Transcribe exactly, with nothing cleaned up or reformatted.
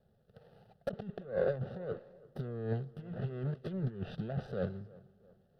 A teacher offered to give him English lesson.